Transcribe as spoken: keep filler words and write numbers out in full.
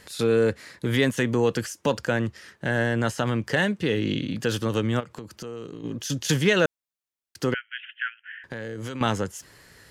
czy więcej było tych spotkań na samym kempie i też w Nowym Jorku, kto, czy, czy wiele, które byś chciał wymazać?